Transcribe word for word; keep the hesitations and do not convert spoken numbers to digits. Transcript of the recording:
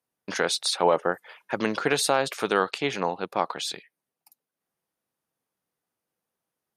interests, however, have been criticized for their occasional hypocrisy.